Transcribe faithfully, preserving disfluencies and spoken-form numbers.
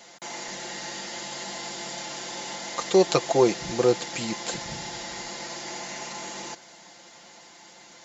кто такой брэд питт